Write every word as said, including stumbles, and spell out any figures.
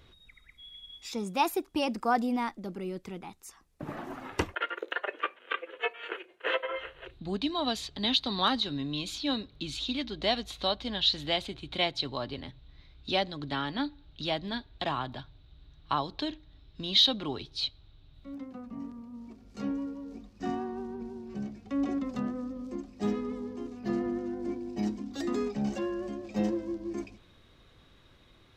šezdeset pet godina, dobro jutro, deco. Budimo vas nešto mlađom emisijom iz hiljadu devetsto šezdeset treće. godine. Jednog dana, jedna Rada. Autor Miša Brujić.